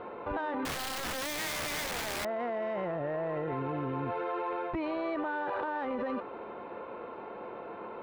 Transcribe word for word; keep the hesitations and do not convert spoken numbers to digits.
Be my eyes and